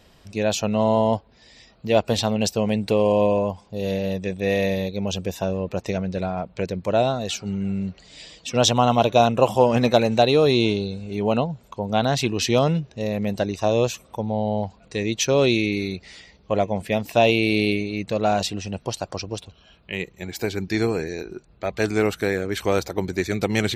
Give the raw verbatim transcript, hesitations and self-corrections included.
Quieras o no, llevas pensando en este momento eh, desde que hemos empezado prácticamente la pretemporada. Es, un, es una semana marcada en rojo en el calendario y, y bueno, con ganas, ilusión, eh, mentalizados como te he dicho y con la confianza y, y todas las ilusiones puestas, por supuesto. Eh, en este sentido, el papel de los que habéis jugado esta competición también es